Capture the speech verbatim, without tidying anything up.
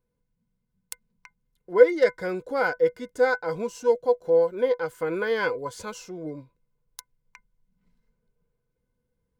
Wei yɛ kanko a ekita ahosuo kɔkɔɔ ne afanan a wɔsa so wom.